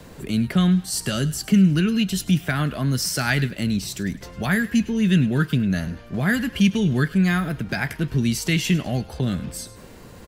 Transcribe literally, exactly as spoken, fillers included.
income, studs can literally just be found on the side of any street. Why are people even working then? Why are the people working out at the back of the police station all clones?